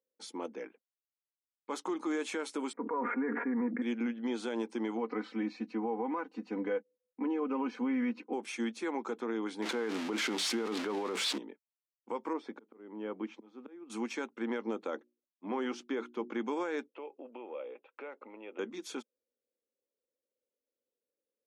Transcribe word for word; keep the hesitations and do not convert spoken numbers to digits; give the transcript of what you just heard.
С-модель. Поскольку я часто выступал с лекциями перед людьми, занятыми в отрасли сетевого маркетинга, мне удалось выявить общую тему, которая возникает в большинстве разговоров с ними. Вопросы, которые мне обычно задают, звучат примерно так. Мой успех то прибывает, то убывает. Как мне добиться